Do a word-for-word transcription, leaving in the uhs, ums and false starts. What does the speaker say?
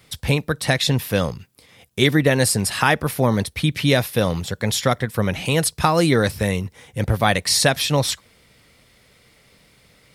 It's paint protection film. Avery Dennison's high-performance P P F films are constructed from enhanced polyurethane and provide exceptional